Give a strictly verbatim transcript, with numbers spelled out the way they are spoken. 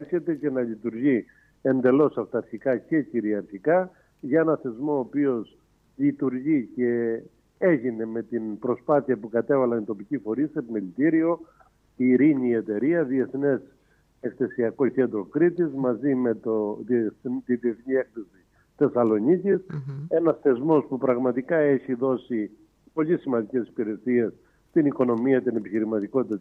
και να λειτουργεί εντελώς αυταρχικά και κυριαρχικά για ένα θεσμό ο οποίος λειτουργεί και έγινε με την προσπάθεια που κατέβαλαν οι τοπικοί φορείς, επιμελητήριο, η Ειρήνη η εταιρεία, Διεθνές Εκθεσιακό Κέντρο Κρήτης, μαζί με το, τη Διεθνή Έκθεση Θεσσαλονίκης. Mm-hmm. Ένας θεσμός που πραγματικά έχει δώσει πολύ σημαντικές υπηρεσίες στην οικονομία, την επιχειρηματικότητα